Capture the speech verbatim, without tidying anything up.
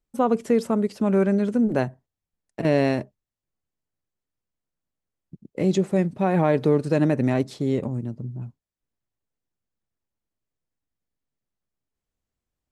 daha vakit ayırsam büyük ihtimal öğrenirdim de. Ee, Age of Empire hayır dördü denemedim ya, ikiyi oynadım ben.